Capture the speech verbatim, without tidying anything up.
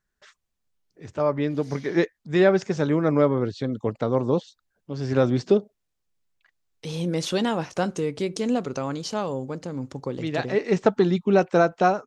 Estaba viendo, porque eh, ya ves que salió una nueva versión del Contador dos. No sé si la has visto. Eh, me suena bastante. ¿Qui- ¿Quién la protagoniza o cuéntame un poco la Mira, historia? e- esta película trata